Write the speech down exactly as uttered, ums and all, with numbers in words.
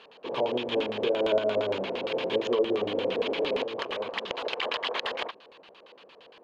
calming and uh, enjoy your